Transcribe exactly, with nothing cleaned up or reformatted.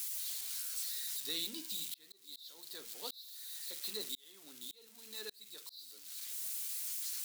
d ayen i t-yeǧǧan ad yesɛu tabɣest akken ad iɛiwen yal win ara t-id-iqesden.